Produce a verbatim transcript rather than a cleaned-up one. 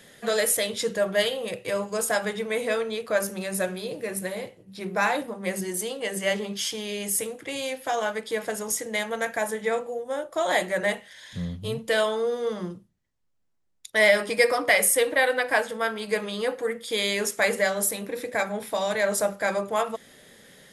Adolescente também, eu gostava de me reunir com as minhas amigas, né, de bairro, minhas vizinhas, e a gente sempre falava que ia fazer um cinema na casa de alguma colega, né? Uhum. Então, é, o que que acontece? Sempre era na casa de uma amiga minha, porque os pais dela sempre ficavam fora, e ela só ficava com a avó.